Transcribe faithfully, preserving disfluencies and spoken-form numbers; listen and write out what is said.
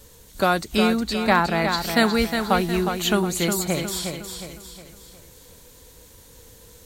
God yw't gared llywydd hoyw trowsus hyll.